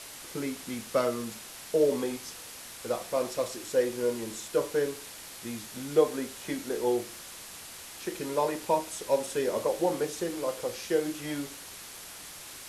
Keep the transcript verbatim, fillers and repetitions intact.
completely boned all meat with that fantastic sage and onion stuffing. These lovely cute little chicken lollipops. Obviously I got one missing, like I showed you